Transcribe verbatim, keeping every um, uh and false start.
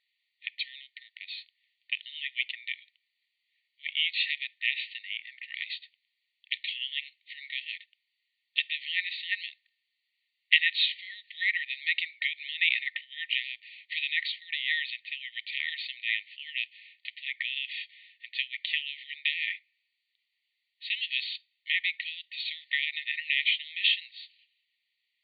eternal purpose that only we can do. We each have a destiny in Christ, a calling from God, a divine assignment, and it's far greater than making good money in a career job for the next forty years until we retire someday in Florida to play golf until we keel over and die. Some of us may be called to serve God in international missions.